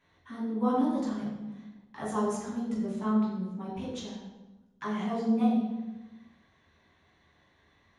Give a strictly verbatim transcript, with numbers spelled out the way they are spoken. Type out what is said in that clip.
And one other time, as I was coming to the fountain with my pitcher, I heard a neigh.